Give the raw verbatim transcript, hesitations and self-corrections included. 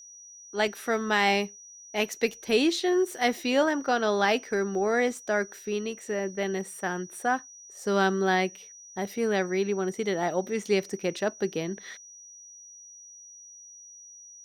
Like from my expectations, I feel I'm gonna like her more as Dark Phoenix uh, than as Sansa. So I'm like, I feel I really want to see that. I obviously have to catch up again.